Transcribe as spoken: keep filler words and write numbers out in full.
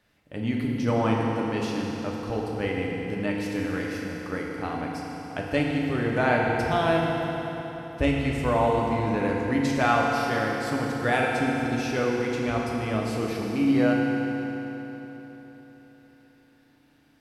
And you can join the mission of cultivating the next generation of great comics. I thank you for your valuable time. Thank you for all of you that have reached out, sharing so much gratitude for the show, reaching out to me on social media.